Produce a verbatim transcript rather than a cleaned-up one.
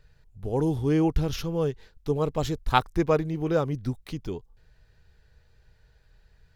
বড় হয়ে ওঠার সময় তোমার পাশে থাকতে পারিনি বলে আমি দুঃখিত।